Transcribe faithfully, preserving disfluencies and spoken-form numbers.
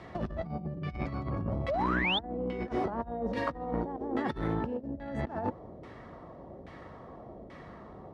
Aí faz de conta que não sabe.